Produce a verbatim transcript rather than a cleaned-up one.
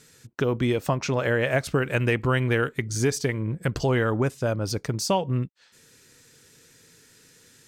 go be a functional area expert, and they bring their existing employer with them as a consultant,